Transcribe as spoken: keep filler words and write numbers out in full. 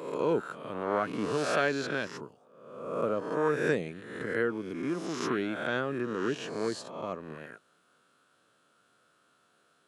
oak on the rocky hillside is natural, but a poor thing compared with the beautiful tree found in the rich, moist autumn land.